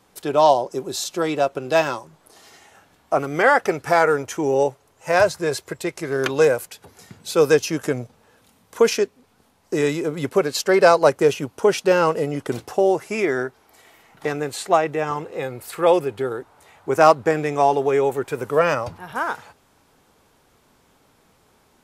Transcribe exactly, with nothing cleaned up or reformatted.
at all. It was straight up and down. An American pattern tool has this particular lift so that you can push it, you, you put it straight out like this, you push down and you can pull here and then slide down and throw the dirt without bending all the way over to the ground. Uh-huh.